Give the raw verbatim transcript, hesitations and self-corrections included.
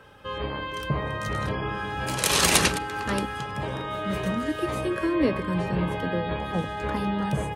はい、どんだけ付箋買うんだよって感じなんですけど、買います。